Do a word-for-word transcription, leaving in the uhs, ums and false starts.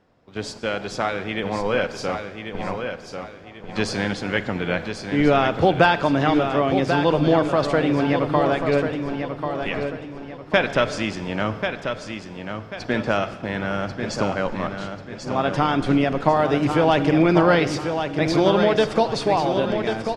Just uh, decided he didn't want to lift, so he didn't want to lift, so he's just an innocent victim today. Just an you uh, pulled back on the helmet uh, throwing. It's a little more frustrating when you have a car that good. When you have a car that good. I've had a tough season, you know. Had a tough season, you know. It's been tough, man. Uh, it's been just don't help much. A lot of times when you have a car that you feel like can win the race, it makes it a little more difficult to swallow.